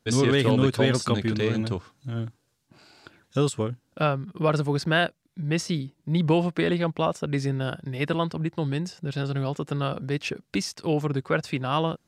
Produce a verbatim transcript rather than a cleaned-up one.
Noorwegen nooit wereldkampioen worden, toch? Ja. Dat is waar. Um, waar ze volgens mij Messi niet boven Pelé gaan plaatsen, dat is in uh, Nederland op dit moment. Daar zijn ze nog altijd een uh, beetje pist over de kwartfinale.